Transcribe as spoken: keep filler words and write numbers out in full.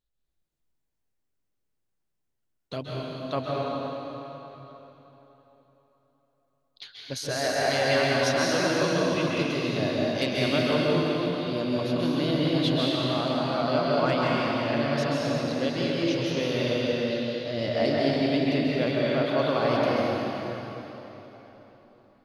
طب طب بس آه، آه، يعني بس انا عايز اقول لك برضه حته ال- الجمال برضه، هي المفروض ان هي ماشيه على على عيار معين. يعني انا مثلا بالنسبه لي بشوف آه، آه، اي بنت بعيونها خضرا عادي يعني.